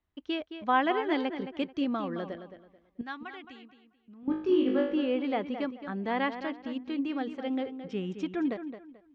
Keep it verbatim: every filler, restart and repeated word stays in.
എനിക്ക് വളരെ നല്ല ക്രിക്കറ്റ് ടീമാ ഉള്ളത്. നമ്മുടെ ടീം നൂറ്റി ഇരുപത്തിയേഴിലധികം അന്താരാഷ്ട്ര ടി ട്വന്റി മത്സരങ്ങൾ ജയിച്ചിട്ടുണ്ട്.